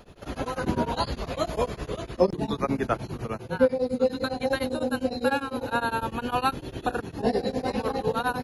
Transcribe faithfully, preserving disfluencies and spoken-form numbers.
Oh, tuntutan kita, saudara. Nah, tuntutan kita itu tentang uh, menolak Perpu nomor dua